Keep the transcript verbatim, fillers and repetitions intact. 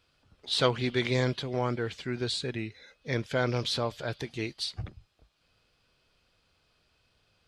So he began to wander through the city, and found himself at the gates.